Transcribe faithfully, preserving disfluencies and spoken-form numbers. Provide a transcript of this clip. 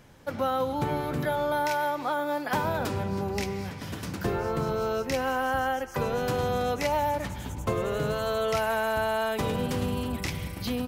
Terbaur dalam angan-anganmu, kebiar, kebiar pelangi